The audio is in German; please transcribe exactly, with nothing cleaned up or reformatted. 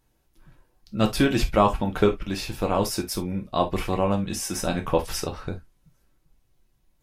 Natürlich braucht man körperliche Voraussetzungen, aber vor allem ist es eine Kopfsache.